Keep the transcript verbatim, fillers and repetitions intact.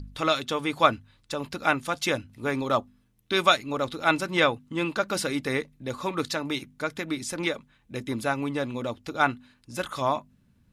thuận lợi cho vi khuẩn trong thức ăn phát triển gây ngộ độc. Tuy vậy, ngộ độc thức ăn rất nhiều, nhưng các cơ sở y tế đều không được trang bị các thiết bị xét nghiệm để tìm ra nguyên nhân ngộ độc thức ăn, rất khó.